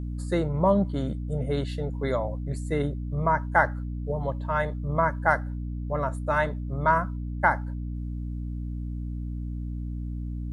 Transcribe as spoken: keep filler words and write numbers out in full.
say monkey in Haitian Creole. You say macaque. One more time, macaque. One last time, macaque.